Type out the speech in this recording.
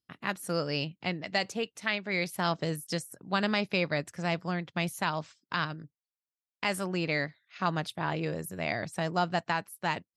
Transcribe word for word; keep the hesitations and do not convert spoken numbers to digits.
Absolutely. And that take time for yourself is just one of my favorites because I've learned myself um, as a leader how much value is there. So I love that that's that